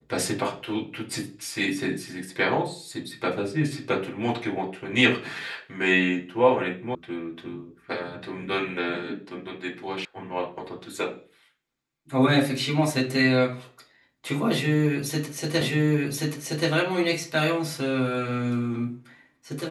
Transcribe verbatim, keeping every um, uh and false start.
passer par tout- toutes ces, ces, ces- ces expériences, c'est c'est pas facile, c'est pas tout le monde qui va tenir. Mais toi, honnêtement, te, te, enfin, tu me donnes, euh, tu me donnes des poches en me racontant tout ça. Ouais, effectivement, c'était, euh, tu vois, je, c'était, c'était, je, c'était c'était vraiment une expérience, euh, c'était